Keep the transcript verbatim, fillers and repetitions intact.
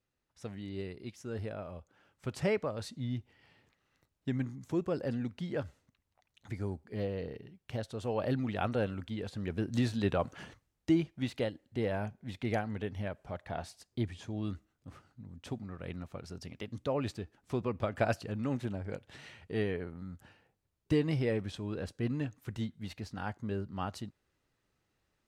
Så vi øh, ikke sidder her og fortaber os i jamen, fodboldanalogier. Vi kan jo øh, kaste os over alle mulige andre analogier, som jeg ved lige så lidt om. Det vi skal, det er, vi skal i gang med den her podcast-episode. Nu er to minutter inden, når folk sidder og tænker, det er den dårligste fodboldpodcast, jeg nogensinde har hørt. Øh, denne her episode er spændende, fordi vi skal snakke med Martin